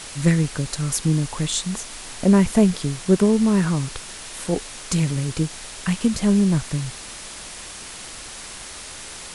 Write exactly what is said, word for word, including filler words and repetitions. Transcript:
very good to ask me no questions, and I thank you with all my heart, for, dear lady, I can tell you nothing.